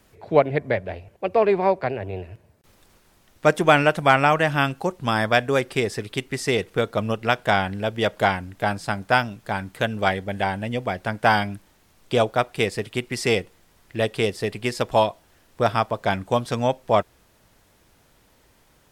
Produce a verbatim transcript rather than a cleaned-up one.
ควรเฮ็ดแบบใดมันต้องได้เว้ากันอันนี้นะปัจจุบันรัฐบาลลาวได้ร่างกฎหมายว่าด้วยเขตเศรษฐกิจพิเศษเพื่อกำหนดหลักการระเบียบการการสั่งตั้งการเคลื่อนไหวบรรดานโยบายต่างๆเกี่ยวกับเขตเศรษฐกิจพิเศษและเขตเศรษฐกิจเฉพาะเพื่อหาประกันความสงบปลอด